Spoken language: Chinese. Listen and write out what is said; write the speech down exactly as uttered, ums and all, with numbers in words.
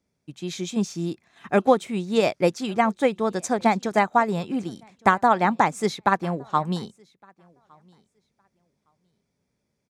即时讯息。而过去一夜累计雨量最多的测站就在花莲玉里，达到两百四十八点五毫米。